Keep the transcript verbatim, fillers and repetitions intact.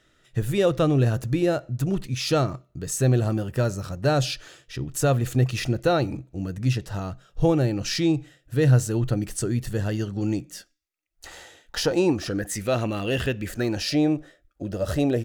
הביאה אותנו להטביע דמות אישה בסמל המרכז החדש שהוצב לפני כשנתיים ומדגיש את ההון האנושי והזהות המקצועית והארגונית. קשיים שמציבה המערכת בפני נשים ודרכים